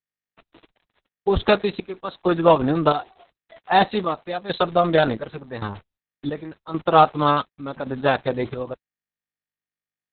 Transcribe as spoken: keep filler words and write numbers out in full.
उसका किसी के पास कोई जवाब नहीं होता। ऐसी बातें आप शब्दों में बयान नहीं कर सकते हैं, लेकिन अंतरात्मा में कदम जाके देखिए होगा